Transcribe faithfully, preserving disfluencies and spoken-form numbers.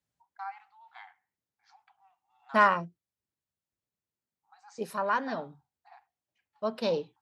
Tá. E falar não. Ok.